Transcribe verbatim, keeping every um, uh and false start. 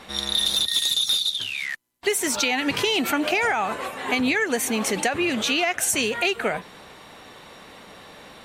This is Janet McKean from Caro, and you're listening to W G X C Acra.